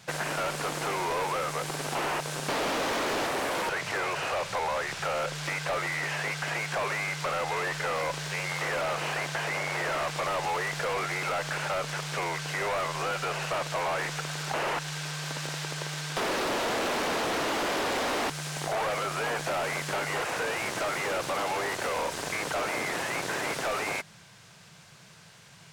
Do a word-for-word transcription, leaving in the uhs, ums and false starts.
Center two, over. Secure satellite, uh, Italy six, Italy, Bravo Echo, India six, India, Bravo Echo, Lilac Sat two, Q R Z satellite. Q R Z, Italia sei, Italia, Bravo Echo, Italy six, Italy.